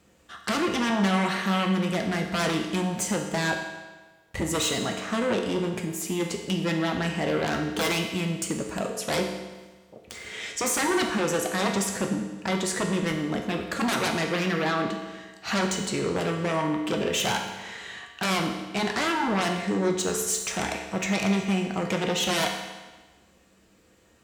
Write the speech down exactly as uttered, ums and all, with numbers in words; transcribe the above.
I don't even know how I'm going to get my body into that position. Like, how do I even conceive to even wrap my head around getting into the pose, right? So some of the poses I just couldn't, I just couldn't even, like, I could not wrap my brain around how to do, let alone give it a shot. Um, and I'm one who will just try. I'll try anything, I'll give it a shot.